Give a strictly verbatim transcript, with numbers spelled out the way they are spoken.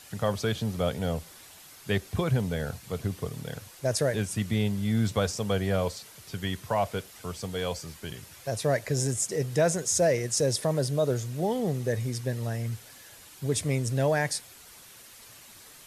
in conversations about, you know, they put him there, but who put him there? That's right. Is he being used by somebody else to be prophet for somebody else's being? That's right, because it's it doesn't say. It says from his mother's womb that he's been lame, which means no acts.